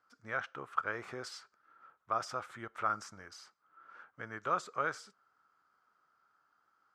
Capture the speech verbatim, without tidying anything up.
nährstoffreiches Wasser für Pflanzen ist. Wenn ich das alles